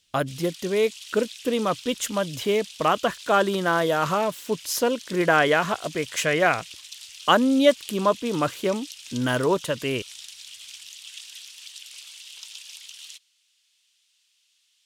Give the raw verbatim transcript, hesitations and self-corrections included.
अद्यत्वे कृत्रिमपिच् मध्ये प्रातःकालीनायाः फुट्सल् क्रीडायाः अपेक्षया अन्यत् किमपि मह्यं न रोचते।